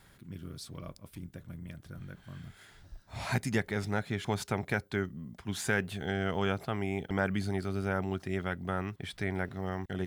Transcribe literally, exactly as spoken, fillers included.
miről szól a, a fintech, meg milyen trendek vannak? Hát igyekeznek, és hoztam kettő plusz egy ö, olyat, ami már bizonyított az elmúlt években, és tényleg ö, elég